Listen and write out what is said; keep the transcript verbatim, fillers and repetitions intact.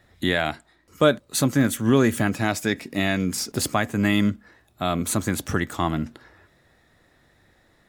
Yeah. But something that's really fantastic and, despite the name, um, something that's pretty common.